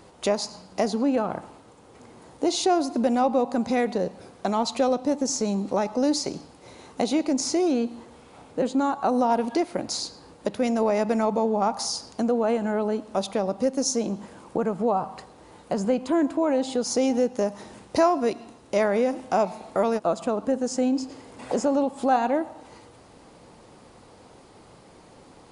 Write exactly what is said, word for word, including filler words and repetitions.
just as we are. This shows the bonobo compared to an Australopithecine like Lucy. As you can see, there's not a lot of difference between the way a bonobo walks and the way an early Australopithecine would have walked. As they turn toward us, you'll see that the pelvic area of early Australopithecines is a little flatter.